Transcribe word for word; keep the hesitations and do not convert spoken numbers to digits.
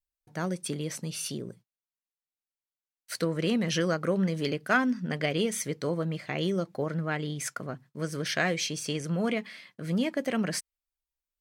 хватало телесной силы. В то время жил огромный великан на горе святого Михаила Корнвалийского, возвышающийся из моря в некотором расстоянии